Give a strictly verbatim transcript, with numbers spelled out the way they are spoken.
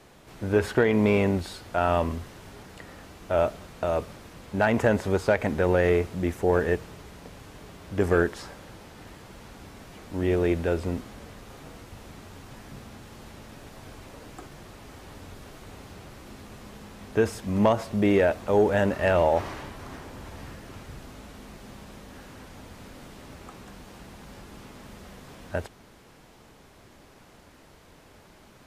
the screen means um, uh, uh, nine tenths of a second delay before it diverts. Really doesn't this must be at O N L. That's